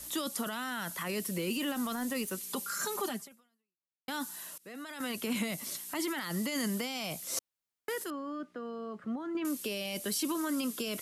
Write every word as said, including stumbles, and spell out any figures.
주어터랑 다이어트 내기를 한번 한 적이 있어서 또 큰 코 다칠 뻔한 적이 있거든요. 웬만하면 이렇게 하시면 안 되는데 그래도 또 부모님께 또 시부모님께